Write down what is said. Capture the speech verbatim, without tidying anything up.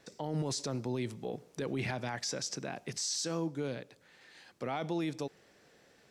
It's almost unbelievable that we have access to that. It's so good. But I believe the